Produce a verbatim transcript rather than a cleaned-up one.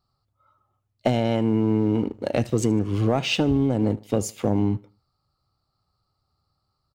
and it was in Russian, and it was from